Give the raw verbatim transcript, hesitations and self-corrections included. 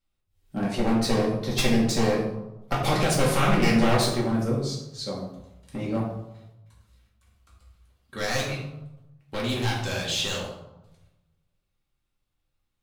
Uh, if you want to, to tune into a podcast about family games, I also do one of those. So there you go. Greg, what do you have to shill?